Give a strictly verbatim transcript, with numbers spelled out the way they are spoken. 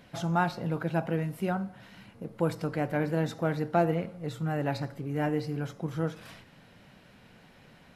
paso más en lo que es la prevención, eh, puesto que a través de las escuelas de padre es una de las actividades y de los cursos